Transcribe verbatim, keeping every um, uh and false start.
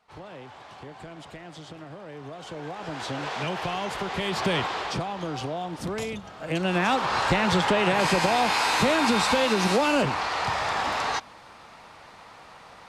Play. Here comes Kansas in a hurry. Russell Robinson. No fouls for K-State. Chalmers long three. In and out. Kansas State has the ball. Kansas State has won it.